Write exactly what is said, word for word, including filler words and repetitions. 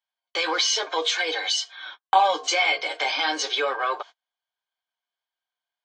They were simple traitors, all dead at the hands of your robot.